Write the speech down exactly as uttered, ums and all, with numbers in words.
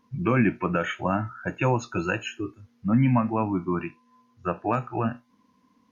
Долли подошла, хотела сказать что-то, но не могла выговорить, заплакала